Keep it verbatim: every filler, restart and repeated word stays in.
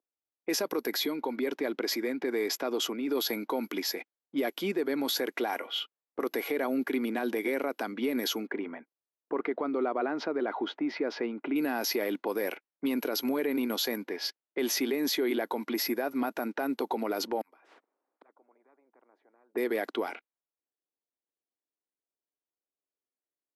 Esa protección convierte al presidente de Estados Unidos en cómplice, y aquí debemos ser claros. Proteger a un criminal de guerra también es un crimen. Porque cuando la balanza de la justicia se inclina hacia el poder, mientras mueren inocentes, el silencio y la complicidad matan tanto como las bombas. La comunidad internacional debe actuar.